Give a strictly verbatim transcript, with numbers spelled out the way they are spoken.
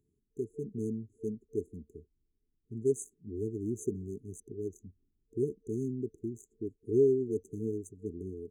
Different men think differently. In this revolutionary installation, Brett Dean the priest with all the tales of the Lord.